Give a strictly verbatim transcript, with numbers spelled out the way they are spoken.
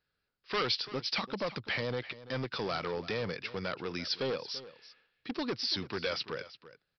First, let's talk about the panic and the collateral damage when that release fails. People get super desperate.